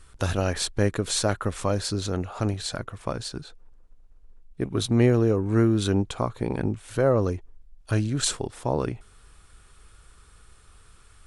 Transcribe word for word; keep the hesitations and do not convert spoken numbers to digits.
that I spake of sacrifices and honey sacrifices. It was merely a ruse in talking, and verily a useful folly.